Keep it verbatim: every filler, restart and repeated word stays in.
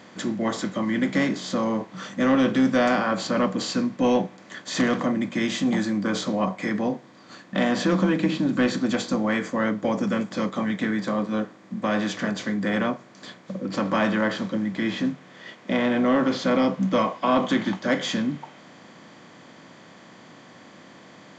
two boards to communicate. So in order to do that, I've set up a simple serial communication using the SWAT cable. And serial communication is basically just a way for both of them to communicate with each other by just transferring data. It's a bi-directional communication. And in order to set up the object detection,